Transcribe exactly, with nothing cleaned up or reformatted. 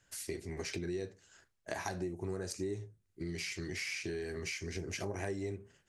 في في المشكله ديت. حد بيكون ونس ليه، مش مش مش مش مش امر هين.